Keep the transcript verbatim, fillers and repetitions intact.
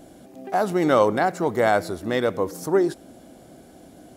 As we know, natural gas is made up of three